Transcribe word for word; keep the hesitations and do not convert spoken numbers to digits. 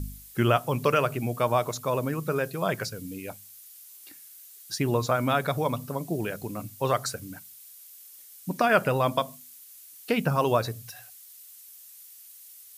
kyllä on todellakin mukavaa, koska olemme jutelleet jo aikaisemmin ja silloin saimme aika huomattavan kuulijakunnan osaksemme. Mutta ajatellaanpa, keitä haluaisit